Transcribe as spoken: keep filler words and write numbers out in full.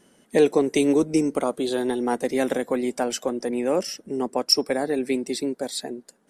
El contingut d'impropis en el material recollit als contenidors no pot superar el vint-i-cinc per cent.